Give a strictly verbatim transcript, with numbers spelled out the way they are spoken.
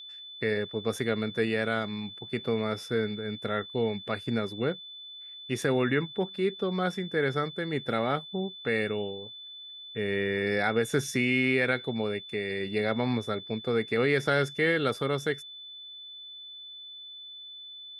que pues básicamente ya era un poquito más en, entrar con páginas web. Y se volvió un poquito más interesante mi trabajo, pero eh, a veces sí era como de que llegábamos al punto de que, oye, ¿sabes qué? Las horas extras